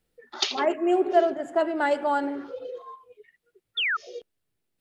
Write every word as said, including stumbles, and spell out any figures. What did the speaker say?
Mic mute करो जिसका भी माइक ऑन है।